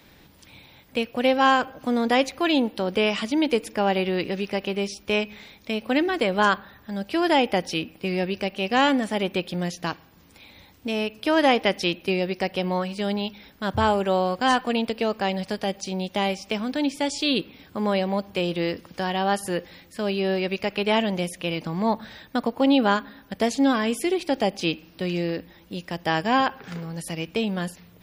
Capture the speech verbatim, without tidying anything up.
で、これはこの第一コリントで初めて使われる呼びかけでして、で、これまではあの兄弟たちという呼びかけがなされてきました。で、兄弟たちという呼びかけも非常に、まあ、パウロがコリント教会の人たちに対して本当に親しい思いを持っていることを表す、そういう呼びかけであるんですけれども、まあ、ここには私の愛する人たちという言い方があのなされています。